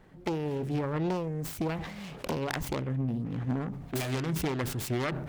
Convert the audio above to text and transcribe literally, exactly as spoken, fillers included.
de violencia eh, hacia los niños, ¿no? La violencia de la sociedad